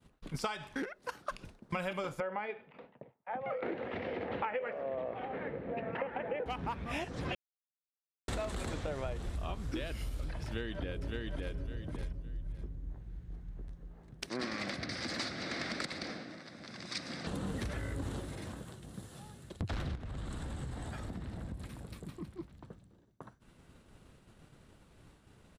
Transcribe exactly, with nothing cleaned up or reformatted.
Inside. I'm gonna hit him with a thermite. I hit my. Uh, I with the thermite. I'm dead. I'm just very dead. Very dead. Very dead. Very dead.